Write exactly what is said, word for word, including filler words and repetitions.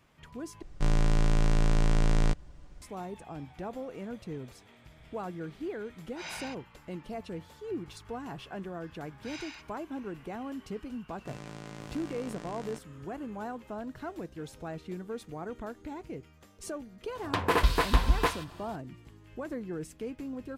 twisted slides on double inner tubes. While you're here, get soaked and catch a huge splash under our gigantic five hundred gallon tipping bucket. Two days of all this wet and wild fun come with your Splash Universe water park package. So get out there and have some fun. Whether you're escaping with your